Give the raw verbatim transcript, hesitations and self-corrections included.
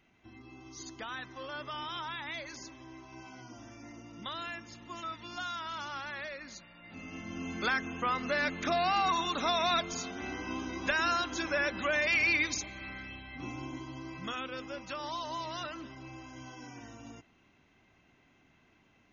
Sky full of eyes, minds full of lies, black from their cold hearts down to their graves, murder the dawn.